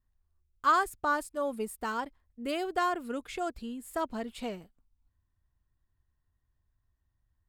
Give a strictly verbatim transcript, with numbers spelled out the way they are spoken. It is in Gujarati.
આસપાસનો વિસ્તાર દેવદાર વૃક્ષોથી સભર છે.